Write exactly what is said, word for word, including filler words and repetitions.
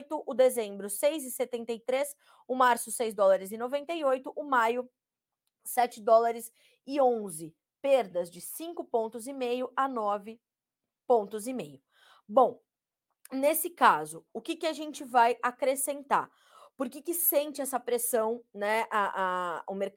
o dezembro seis e setenta e três, o março seis dólares e noventa e oito, o maio sete dólares e onze, perdas de cinco pontos e meio a nove pontos e meio. Bom, nesse caso, o que, que a gente vai acrescentar? Por que, que sente essa pressão, né, a, a, o mercado